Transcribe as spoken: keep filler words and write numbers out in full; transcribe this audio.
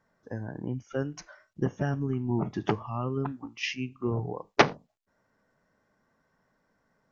and an infant, the family moved to Harlem when she grew up.